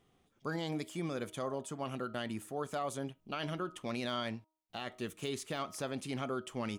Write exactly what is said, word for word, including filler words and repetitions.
bringing the cumulative total to one hundred ninety-four thousand nine hundred twenty-nine. Active case count one thousand seven hundred twenty.